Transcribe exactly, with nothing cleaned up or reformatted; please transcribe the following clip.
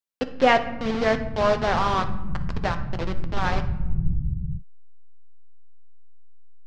get years further on. That's it, right?